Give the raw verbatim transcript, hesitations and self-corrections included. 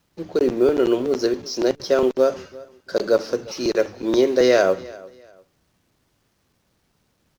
gukora imibonano mpuzabitsina cyangwa kagafatira ku myenda yabo